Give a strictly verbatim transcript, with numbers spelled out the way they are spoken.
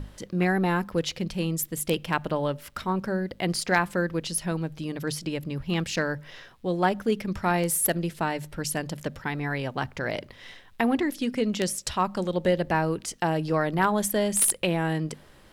Merrimack, which contains the state capital of Concord, and Stratford, which is home of the University of New Hampshire, will likely comprise seventy-five percent of the primary electorate. I wonder if you can just talk a little bit about uh, your analysis and